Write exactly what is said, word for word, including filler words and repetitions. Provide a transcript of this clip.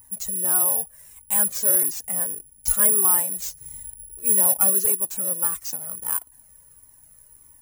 to know answers and timelines, you know, I was able to relax around that.